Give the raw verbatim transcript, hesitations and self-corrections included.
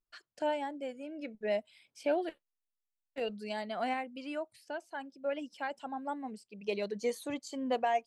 Hatta, yani, dediğim gibi şey oluyordu, yani, eğer biri yoksa sanki, böyle, hikâye tamamlanmamış gibi geliyordu. Cesur için de belki